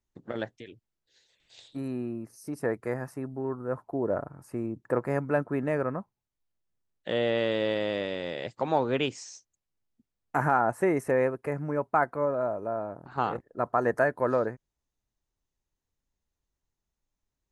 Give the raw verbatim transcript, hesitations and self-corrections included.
por el estilo. Y sí, se ve que es así burda oscura. Así, creo que es en blanco y negro, ¿no? Eh, es como gris. Ajá, sí, se ve que es muy opaco la, la, eh, Ajá. la paleta de colores.